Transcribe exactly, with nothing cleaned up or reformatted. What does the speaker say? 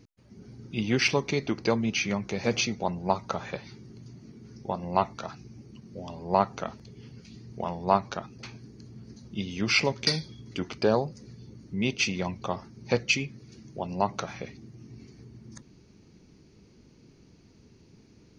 Iuxloque tuctelmichionque hechi Huanlaca he. Huanlaca. Huanlaca. Huanlaca. Iuxloque tuctel michionca hechi Huanlaca he.